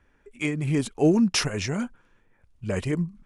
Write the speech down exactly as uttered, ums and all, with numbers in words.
in his own treasure, let him